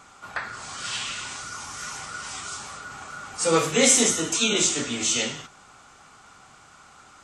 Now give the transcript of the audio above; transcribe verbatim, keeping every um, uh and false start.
So if this is the t-distribution,